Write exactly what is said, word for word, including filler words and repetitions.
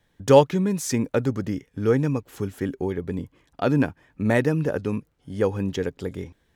ꯗꯣꯀꯨꯃꯦꯟꯠꯁꯤꯡ ꯑꯗꯨꯕꯨꯗꯤ ꯂꯣꯏꯅꯃꯛ ꯐꯨꯜꯐꯤꯜ ꯑꯣꯏꯔꯕꯅꯤ ꯑꯗꯨꯅ ꯃꯦꯗꯥꯝꯗ ꯑꯗꯨꯝ ꯌꯧꯍꯟꯖꯔꯛꯂꯒꯦ꯫